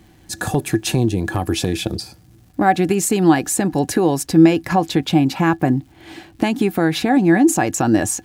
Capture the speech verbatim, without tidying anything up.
It's culture-changing conversations. Roger, these seem like simple tools to make culture change happen. Thank you for sharing your insights on this.